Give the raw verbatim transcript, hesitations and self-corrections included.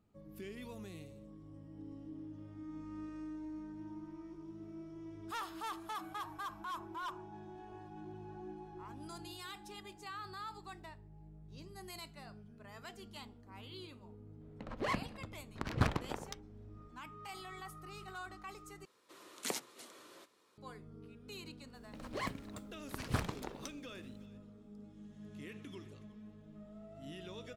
ദൈവമേ, അന്നു നീ ആക്ഷേപിച്ച ആ നാവ് കൊണ്ട് ഇന്ന് നിനക്ക് പ്രവചിക്കാൻ കഴിയുമോ? കേൾക്കട്ടെ നീ ഉപദേശം. നട്ടെല്ലുള്ള സ്ത്രീകളോട് കളിച്ചത് ഇപ്പോൾ കിട്ടിയിരിക്കുന്നത്. അഹങ്കാരി, കേട്ടുകൊള്ളുക. ഈ ലോക